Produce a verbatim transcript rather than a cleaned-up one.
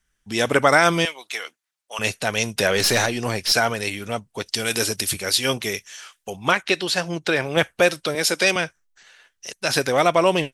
Voy a prepararme porque honestamente a veces hay unos exámenes y unas cuestiones de certificación que por más que tú seas un, tre- un experto en ese tema, esta, se te va la paloma y